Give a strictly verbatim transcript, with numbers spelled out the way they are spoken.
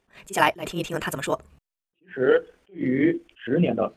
接下来来听一听他怎么说。其实对于十年的